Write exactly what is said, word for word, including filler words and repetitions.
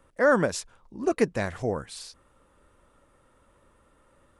Aramis, look at that horse.